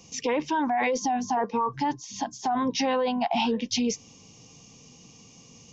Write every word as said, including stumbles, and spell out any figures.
escaped from various oversized pockets, some trailing handkerchiefs.